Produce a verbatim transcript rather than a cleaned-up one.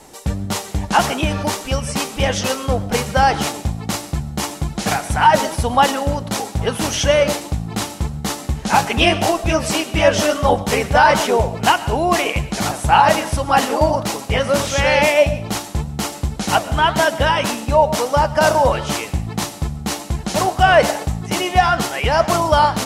Огней купил себе жену в придачу, красавицу-малютку без ушей. Огней купил себе жену в придачу, в натуре красавицу-малютку без ушей. Одна нога ее была короче, другая деревянная была.